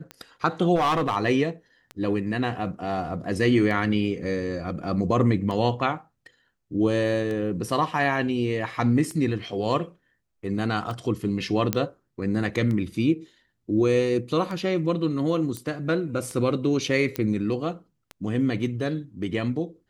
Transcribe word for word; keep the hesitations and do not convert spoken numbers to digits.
حتى هو عرض عليا لو ان انا ابقى ابقى زيه يعني، آه، ابقى مبرمج مواقع. وبصراحة يعني حمسني للحوار ان انا ادخل في المشوار ده وان انا اكمل فيه. وبصراحة شايف برضو ان هو المستقبل، بس برضو شايف ان اللغة مهمة جدا بجنبه.